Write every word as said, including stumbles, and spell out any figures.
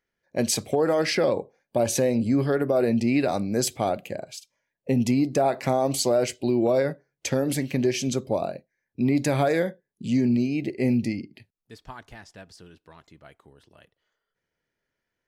And support our show by saying you heard about Indeed on this podcast. Indeed.com slash Blue Wire. Terms and conditions apply. Need to hire? You need Indeed. This podcast episode is brought to you by Coors Light.